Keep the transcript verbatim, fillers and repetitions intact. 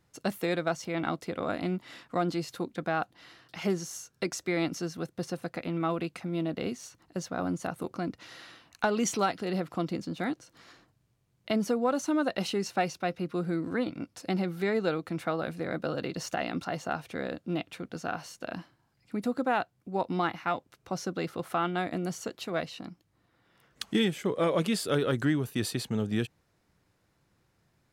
a third of us here in Aotearoa, and Ronji's talked about his experiences with Pacifica and Māori communities as well in South Auckland, are less likely to have contents insurance. And so what are some of the issues faced by people who rent and have very little control over their ability to stay in place after a natural disaster? Can we talk about what might help possibly for whānau in this situation? Yeah, sure. Uh, I guess I, I agree with the assessment of the issue.